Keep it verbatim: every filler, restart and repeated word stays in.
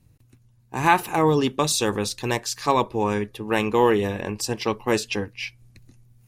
A half-hourly bus service connects Kalapoy to Rangiora and Central Christchurch.